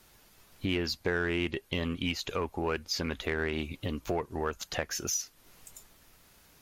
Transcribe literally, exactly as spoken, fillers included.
He is buried in East Oakwood Cemetery in Fort Worth, Texas.